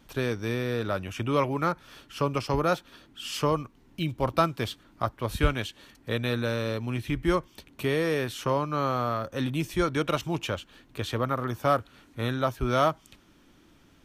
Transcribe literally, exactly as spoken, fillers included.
del año. Sin duda alguna son dos obras, son importantes actuaciones en el eh, municipio que son uh, el inicio de otras muchas que se van a realizar en la ciudad